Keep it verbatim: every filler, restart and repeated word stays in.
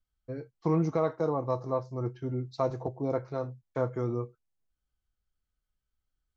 E, turuncu karakter vardı hatırlarsın böyle tüylü sadece koklayarak falan şey yapıyordu.